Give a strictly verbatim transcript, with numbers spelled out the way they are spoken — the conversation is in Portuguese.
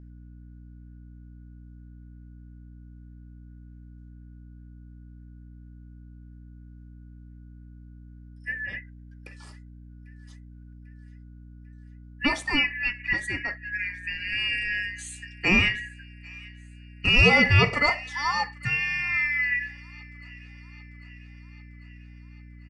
Eu não acredito.